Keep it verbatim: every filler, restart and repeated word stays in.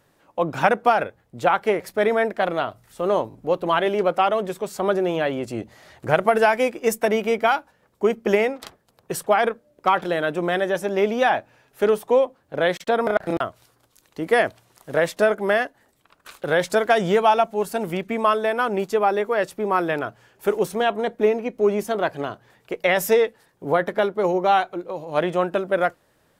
और घर पर जाके एक्सपेरिमेंट करना, सुनो वो तुम्हारे लिए बता रहा हूँ जिसको समझ नहीं आई ये चीज़, घर पर जाके इस तरीके का कोई प्लेन स्क्वायर काट लेना जो मैंने जैसे ले लिया है, फिर उसको रजिस्टर में रखना, ठीक है। रजिस्टर में रजिस्टर का ये वाला पोर्शन वीपी मान लेना और नीचे वाले को एचपी मान लेना, फिर उसमें अपने प्लेन की पोजीशन रखना कि ऐसे वर्टिकल पे होगा, हॉरिजॉन्टल पे रख